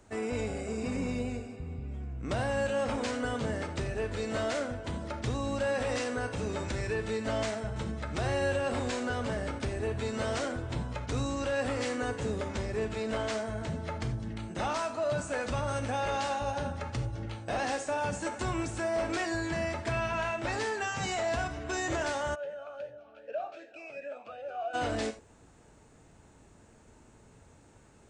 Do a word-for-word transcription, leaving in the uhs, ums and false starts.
मैं रहूं ना मैं तेरे बिना, तू रहे ना तू मेरे बिना। मैं रहूं ना मैं तेरे बिना, तू रहे ना तू मेरे बिना। धागों से बांधा एहसास तुमसे मिलने का, मिलना ये अपना रब की रुबाई।